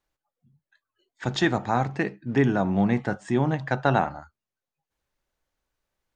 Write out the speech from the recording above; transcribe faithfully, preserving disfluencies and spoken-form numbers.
Faceva parte della monetazione catalana.